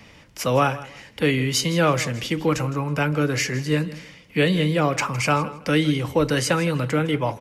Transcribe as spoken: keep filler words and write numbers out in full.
此外，对于新药审批过程中耽搁的时间，原研药厂商得以获得相应的专利保护。